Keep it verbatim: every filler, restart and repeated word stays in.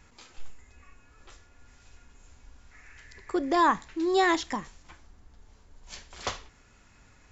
куда няшка